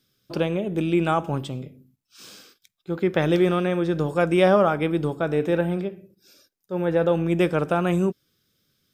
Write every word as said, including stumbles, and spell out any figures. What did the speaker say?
उतरेंगे, दिल्ली ना पहुँचेंगे, क्योंकि पहले भी इन्होंने मुझे धोखा दिया है और आगे भी धोखा देते रहेंगे। तो मैं ज़्यादा उम्मीदें करता नहीं हूँ।